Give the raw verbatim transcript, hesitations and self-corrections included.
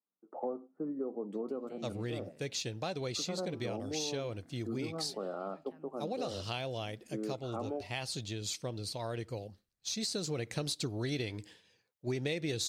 of reading fiction. By the way, she's going to be on our show in a few weeks. I want to highlight a couple of the passages from this article. She says when it comes to reading, we may be as